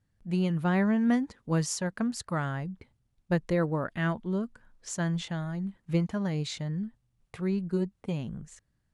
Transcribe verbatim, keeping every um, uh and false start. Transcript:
The environment was circumscribed, but there were outlook, sunshine, ventilation, three good things.